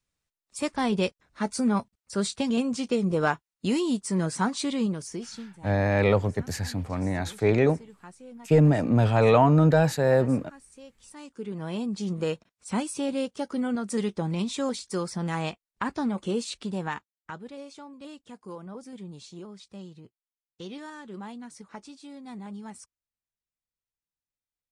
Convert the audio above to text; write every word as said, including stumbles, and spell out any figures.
世界で初の、そして現時点では唯一のさん種類の推進剤。Ε, λόγω και της συμφωνίας φίλου και με, μεγαλώνοντας... Ε, サイクルのエンジンで再生冷却のノズルと燃焼室を備え、後の形式ではアブレーション冷却をノズルに使用している。エルアールはちじゅうなな には